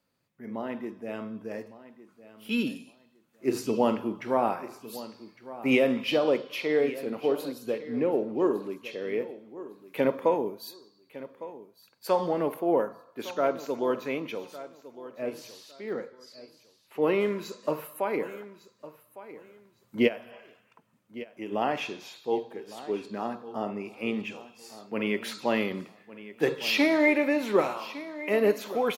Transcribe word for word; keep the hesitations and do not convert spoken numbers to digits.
reminded them that he is the one who drives. The angelic chariots and horses that no worldly chariot can oppose. Psalm one oh four describes the Lord's angels as spirits, flames of fire. Yet, Elisha's focus was not on the angels when he exclaimed, "The chariot of Israel and its horses